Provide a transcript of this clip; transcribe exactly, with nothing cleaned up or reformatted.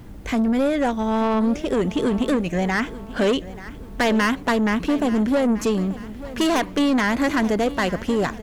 ทันยังไม่ได้ลองที่อื่นที่อื่นที่อื่นอีกเลยนะเฮ้ยไปมะไปมะพี่ไปเป็นเพื่อนจริงพี่แฮปปี้นะถ้าทันจะได้ไปกับพี่อ่ะ